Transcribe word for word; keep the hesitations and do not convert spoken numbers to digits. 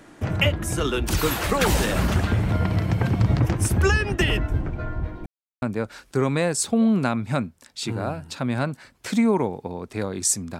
Excellent control there. Splendid. 드럼에 송남현 씨가 음. 참여한 트리오로 되어 있습니다.